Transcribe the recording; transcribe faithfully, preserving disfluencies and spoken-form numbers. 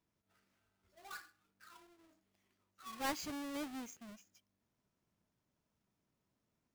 Ваша ненавистность.